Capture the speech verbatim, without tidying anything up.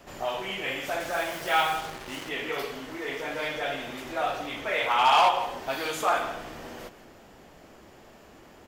好 ，v 等于三三一加零点六 t，v 等于三三一加零点六 t， 知道，请你背好，那就是算。